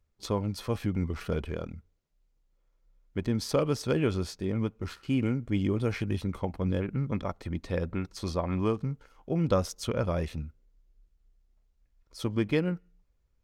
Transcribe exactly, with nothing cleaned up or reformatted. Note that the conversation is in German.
zur Verfügung gestellt werden. Mit dem Service-Value-System wird beschrieben, wie die unterschiedlichen Komponenten und Aktivitäten zusammenwirken, um das zu erreichen. Zu Beginn